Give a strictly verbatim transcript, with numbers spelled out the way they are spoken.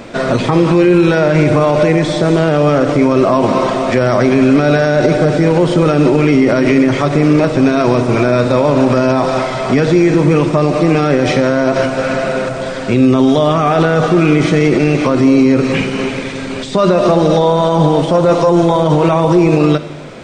الحمد لله فاطر السماوات والأرض جاعل الملائكة رسلا أولي أجنحة مثنى وثلاث ورباع يزيد في الخلق ما يشاء إن الله على كل شيء قدير. صدق الله صدق الله العظيم.